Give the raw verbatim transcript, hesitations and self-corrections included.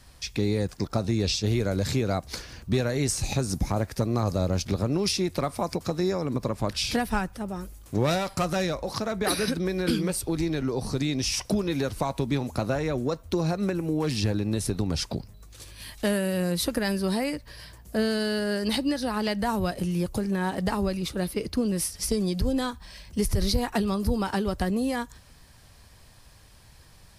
شكايات القضية الشهيرة الأخيرة برئيس حزب حركة النهضة راشد الغنوشي، ترفعت القضية ولا ما ترفعتش؟ ترفعت طبعا. وقضايا أخرى بعدد من المسؤولين الآخرين، شكون اللي رفعتوا بهم قضايا والتهم الموجهة للناس هذوما شكون؟ أه شكرا زهير. أه نحب نرجع على الدعوة اللي قلنا، دعوة لشرفاء تونس ساندونا لاسترجاع المنظومة الوطنية